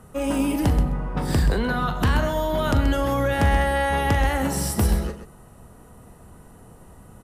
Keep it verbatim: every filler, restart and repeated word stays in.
No, I don't want no rest.